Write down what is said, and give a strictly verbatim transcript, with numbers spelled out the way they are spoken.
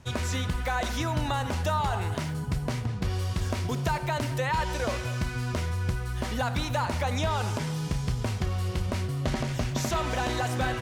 chica y un mantón, butaca en teatro, la vida cañón, sombra en las venas.